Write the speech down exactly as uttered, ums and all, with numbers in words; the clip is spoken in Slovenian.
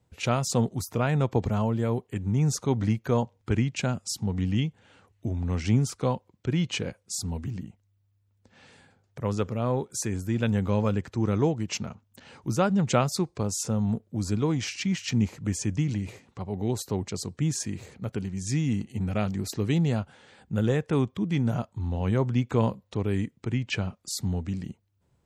časom vztrajno popravljal edninsko obliko priča smo bili, v množinsko priče smo bili. Pravzaprav se je zdela njegova lektura logična. V zadnjem času pa sem v zelo izčiščenih besedilih, pa pogosto v časopisih, na televiziji in Radiu Slovenija, naletel tudi na mojo obliko, torej priča smo bili.